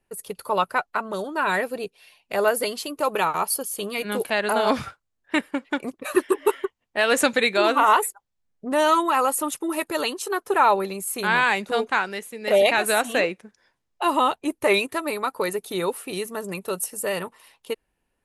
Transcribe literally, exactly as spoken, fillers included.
que tu coloca a mão na árvore, elas enchem teu braço, assim, aí Não tu, quero, não. ah, Elas são tu perigosas? raspa. Não, elas são tipo um repelente natural ali em cima. Ah, então Tu tá. Nesse, nesse pega caso eu assim, aceito. aham, e tem também uma coisa que eu fiz, mas nem todos fizeram, que